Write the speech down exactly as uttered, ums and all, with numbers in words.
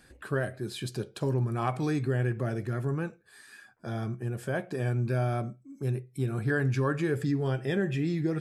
Correct. It's just a total monopoly granted by the government, um, in effect. And, um, in, you know, here in Georgia, if you want energy, you go to